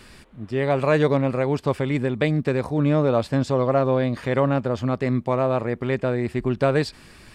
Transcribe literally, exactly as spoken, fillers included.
Llega el Rayo con el regusto feliz del veinte de junio del ascenso logrado en Gerona tras una temporada repleta de dificultades.